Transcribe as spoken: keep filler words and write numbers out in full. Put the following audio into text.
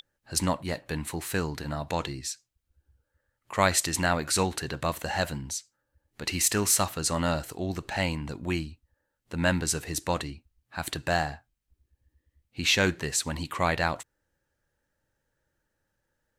has not yet been fulfilled in our bodies. Christ is now exalted above the heavens, but he still suffers on earth all the pain that we, the members of his body, have to bear. He showed this when he cried out,